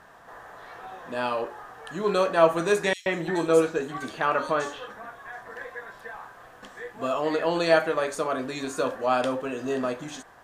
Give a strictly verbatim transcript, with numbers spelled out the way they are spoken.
Now, you will note now for this game, you will notice that you can counter punch, but only only after like somebody leaves itself wide open, and then like you should